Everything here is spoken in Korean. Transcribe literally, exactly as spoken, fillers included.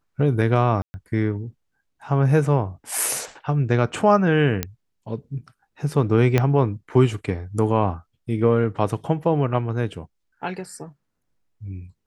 그래서 내가 그 한번 해서 한번 내가 초안을 어, 해서 너에게 한번 보여줄게. 너가 이걸 봐서 컨펌을 한번 해줘. 알겠어. 음.